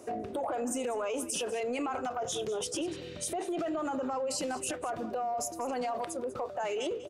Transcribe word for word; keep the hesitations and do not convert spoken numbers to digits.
duchem zero waste, żeby nie marnować żywności. Świetnie będą nadawały się na przykład do stworzenia owocowych koktajli.